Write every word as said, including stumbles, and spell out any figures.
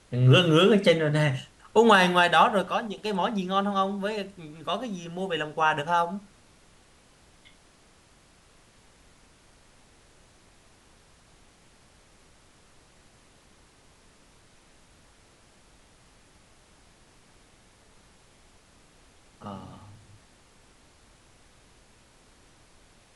ngứa ngứa cái chân rồi này. Ở ngoài ngoài đó rồi có những cái món gì ngon không ông, với có cái gì mua về làm quà được không? Ờ.